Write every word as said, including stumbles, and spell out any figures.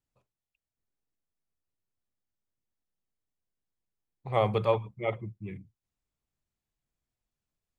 हाँ बताओ क्या कुछ है।